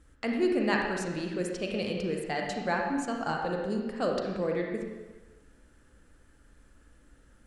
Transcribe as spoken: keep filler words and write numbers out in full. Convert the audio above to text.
And who can that person be who has taken it into his head to wrap himself up in a blue coat embroidered with